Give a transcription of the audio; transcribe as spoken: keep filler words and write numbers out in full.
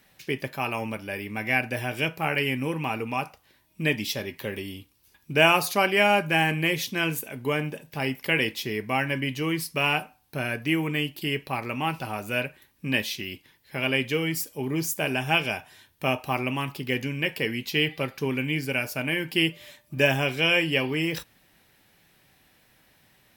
شپېته کاله عمر لري، مګر د هغه په اړه نور معلومات نه دي شریک کړي. د استرالیا د نیشنلز ګوند تایید کړی چې بارنبي جویس به په دې اونۍ کې پارلمان ته حاضر نشي. ښاغلی جویس وروسته له هغه په پارلمان کې ګډون نه کوي چې پر ټولنیزو رسنیو کې د هغه یوې